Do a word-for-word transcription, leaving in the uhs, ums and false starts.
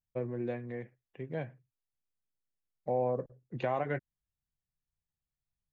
पर मिल जाएंगे। ठीक है। और ग्यारह घंटे